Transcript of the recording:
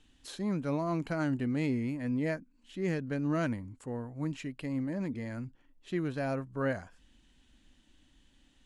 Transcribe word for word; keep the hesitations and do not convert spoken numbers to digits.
It seemed a long time to me, and yet she had been running, for when she came in again, she was out of breath.